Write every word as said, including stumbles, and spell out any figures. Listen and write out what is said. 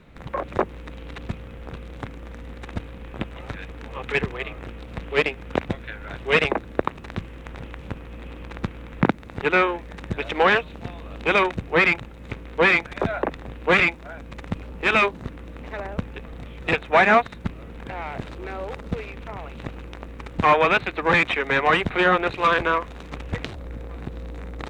Operator waiting. Waiting. Okay, right. Waiting. Hello, Mister Moyes? Hello, waiting. Waiting. Waiting. Hello. Hello? It's White House? Uh, no. Who are you calling? Oh, well, this is the ranch here, ma'am. Are you clear on this line now?